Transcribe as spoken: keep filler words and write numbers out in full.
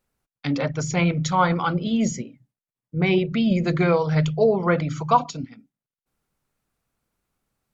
and at the same time uneasy. Maybe the girl had already forgotten him.